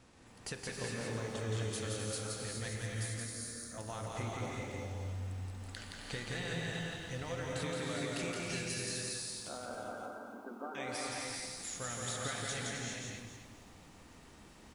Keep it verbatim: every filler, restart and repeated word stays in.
Typical middle-aged losers, it makes a lot of people. Okay, then, in order to uh, keep this uh, device from scratching,